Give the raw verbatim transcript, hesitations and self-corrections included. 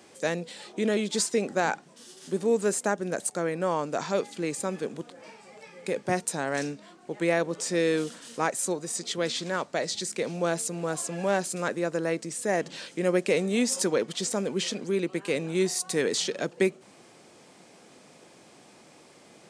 And, you know, you just think that with all the stabbing that's going on, that hopefully something would get better and we'll be able to, like, sort this situation out. But it's just getting worse and worse and worse. And like the other lady said, you know, we're getting used to it, which is something we shouldn't really be getting used to. It's a big